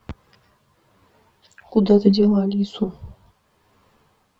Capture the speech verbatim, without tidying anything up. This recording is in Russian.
куда ты дела алису